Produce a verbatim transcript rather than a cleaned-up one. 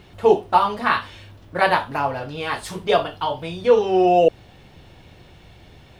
ถูกต้องค่ะระดับเราแล้วเนี่ยชุดเดียวมันเอาไม่อยู่